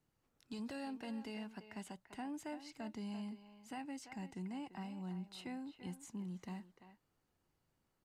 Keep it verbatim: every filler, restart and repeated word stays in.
윤도현 밴드 박하사탕 세브시 가든의 세브시 가든의 I Want You 였습니다.